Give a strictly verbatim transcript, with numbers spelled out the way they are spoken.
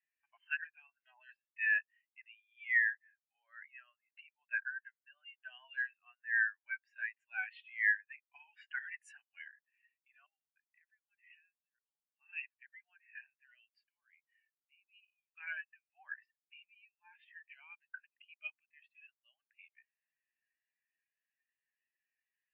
one hundred thousand dollars in debt in a year, or, you know, these people that earned a million dollars on their websites last year, they all started somewhere. You know, everyone has their own life. Everyone has their own story. Maybe you got a divorce. Maybe you lost your job and couldn't keep up with your student loan payment.